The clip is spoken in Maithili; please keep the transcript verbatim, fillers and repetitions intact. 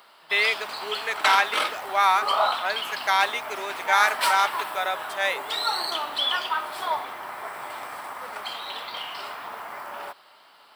डेग पूर्णकालिक वा अंशकालिक रोजगार प्राप्त करब छै।